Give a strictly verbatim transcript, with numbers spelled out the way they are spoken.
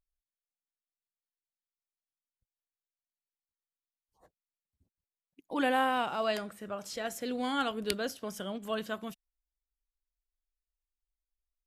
Oh là là, ah ouais, donc c'est parti assez loin, alors que de base, tu pensais vraiment pouvoir les faire confiance.